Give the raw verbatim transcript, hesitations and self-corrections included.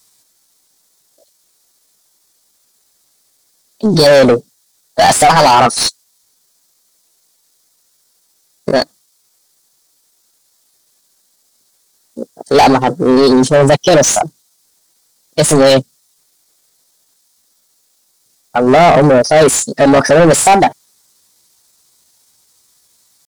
جاله. لا الصراحة ما اعرفش. لا لا ما حد مش متذكره الصراحة. اسمه ايه؟ الله، عمر فايز المكرونة السبع.